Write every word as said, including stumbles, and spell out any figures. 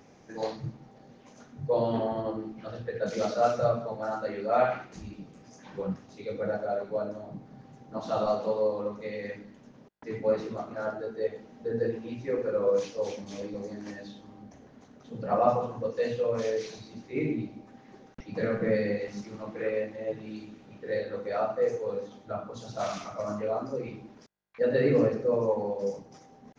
con, con unas expectativas altas, con ganas de ayudar y bueno, sí que es verdad que al igual no, nos ha dado todo lo que te puedes imaginar desde, desde el inicio, pero esto, como digo bien, es un, es un trabajo, es un proceso, es insistir y, y creo que si uno cree en él y, y cree en lo que hace, pues las cosas a, acaban llegando y ya te digo, esto